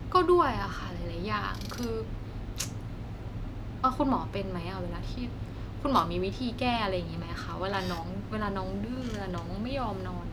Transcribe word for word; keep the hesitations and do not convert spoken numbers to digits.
ก็ด้วยอะค่ะหลายๆอย่างคือเออคุณหมอเป็นไหมอะเวลาที่คุณหมอมีวิธีแก้อะไรอย่างงี้ไหมคะเวลาน้องเวลาน้องดื้อเวลาน้องไม่ยอมนอน